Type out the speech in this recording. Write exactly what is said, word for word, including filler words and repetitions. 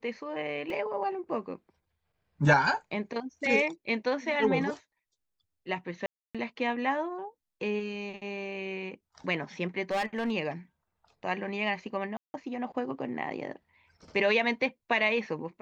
te sube el ego igual un poco. ¿Ya? Entonces, sí. entonces al menos las personas con las que he hablado, eh, bueno, siempre todas lo niegan. Todas lo niegan así como, no, si yo no juego con nadie. Pero obviamente es para eso, pues,